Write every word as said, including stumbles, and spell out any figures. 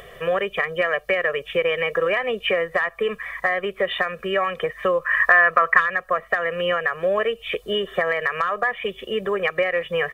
Murić Anđele Perović, Irene Grujanić, zatim vice šampionke su Balkana postale Miona Murić i Helena Malbašić i Dunja Berežni